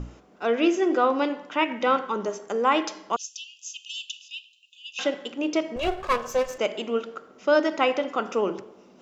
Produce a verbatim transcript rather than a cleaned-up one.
A recent government crackdown on the alleged ostensibly to fake corruption ignited new concerns that it would further tighten control.